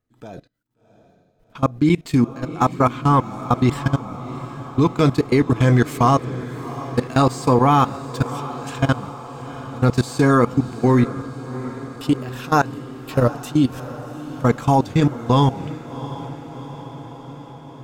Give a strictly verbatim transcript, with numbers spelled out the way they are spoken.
bed. Habitu el Abraham Abichem, look unto Abraham your father, and El Sarah to Chem, and unto Sarah who bore you. Ki echad kerativ, for I called him alone.